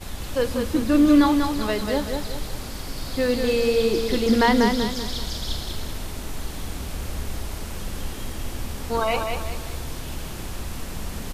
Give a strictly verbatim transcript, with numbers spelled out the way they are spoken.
sont plus dominantes, on va dire, que les, que les mâles. Ouais.